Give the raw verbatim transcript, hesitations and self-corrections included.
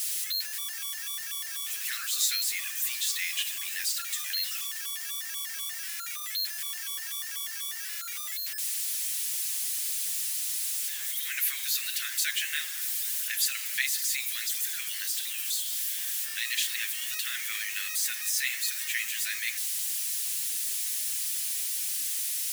Counters associated with each stage can be nested to any loop. We're going to focus on the time section now. I've set up a basic sequence with a couple nested loops. I initially have all the time value knobs set the same so the changes I make